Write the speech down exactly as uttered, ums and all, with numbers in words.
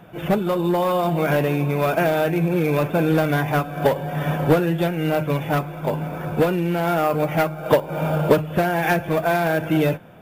صلى الله عليه وآله وسلم حق، والجنة حق، والنار حق، والساعة آتية.